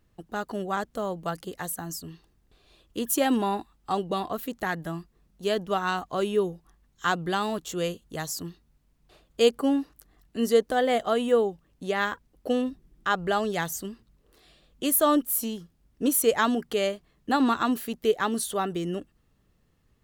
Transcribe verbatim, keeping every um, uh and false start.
Kpakung watô buaki asansu. Itiemo ongbon ofitadan yedua oyo ablan ochue yasun. Ekun nzuetole oyo ya kun ablan yasun. Isonti mise amuke nama amufite amusuam benu.